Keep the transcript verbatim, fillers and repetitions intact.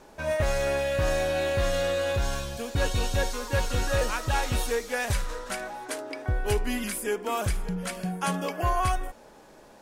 Today, today, today, today, Ada is a girl, Obi is a boy. I'm the one.